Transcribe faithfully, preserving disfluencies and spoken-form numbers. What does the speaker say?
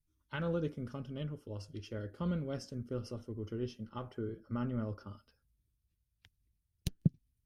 Analytic and continental philosophy share a common Western philosophical tradition up to Immanuel Kant.